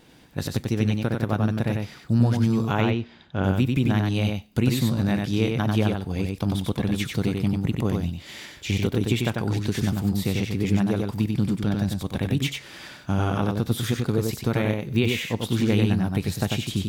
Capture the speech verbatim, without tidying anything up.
respektíve niektoré termometre umožňujú aj vypínanie prísunu energie na diaľku, hej, k tomu spotrebiču, ktorý je k nemu pripojený. Čiže toto je tiež taká užitočná funkcia, že ty vieš na diaľku vypnúť úplne ten spotrebič, ale toto sú všetko veci, ktoré vieš obslúžiť aj inak. Napríklad stačí ti